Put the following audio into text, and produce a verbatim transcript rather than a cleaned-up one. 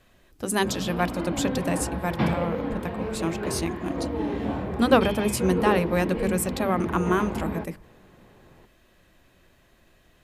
To znaczy, że warto to przeczytać i warto po taką książkę sięgnąć. No dobra, to lecimy dalej, bo ja dopiero zaczęłam, a mam trochę tych